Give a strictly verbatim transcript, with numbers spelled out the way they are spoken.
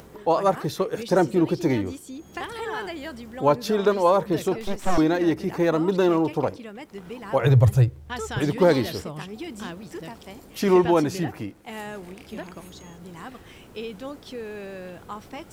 oo aad arkayso ixtiraamkii inuu ka tagayo waa children oo aad arkayso kii ka weynaa iyo kii ka yara midna inuu turay oo cidi bartay cidi ku hagayso jiil walba waa nasiibkii Et donc, euh, en fait,